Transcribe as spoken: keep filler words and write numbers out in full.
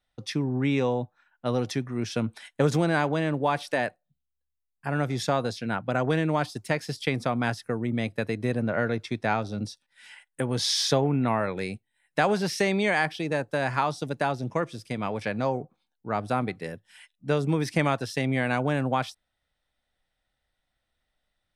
too real, a little too gruesome. It was when I went and watched that. I don't know if you saw this or not, but I went and watched the Texas Chainsaw Massacre remake that they did in the early two thousands. It was so gnarly. That was the same year, actually, that the House of a Thousand Corpses came out, which I know Rob Zombie did. Those movies came out the same year, and I went and watched